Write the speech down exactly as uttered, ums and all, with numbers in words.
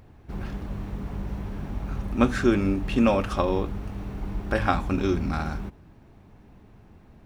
เมื่อคืนพี่โน้ตเขาไปหาคนอื่นมา